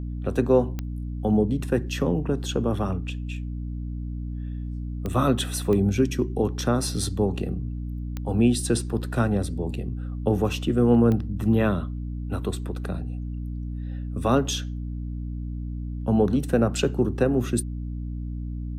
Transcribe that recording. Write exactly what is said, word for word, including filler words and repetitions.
Dlatego o modlitwę ciągle trzeba walczyć. Walcz w swoim życiu o czas z Bogiem, o miejsce spotkania z Bogiem, o właściwy moment dnia na to spotkanie. Walcz o modlitwę na przekór temu wszystkiemu,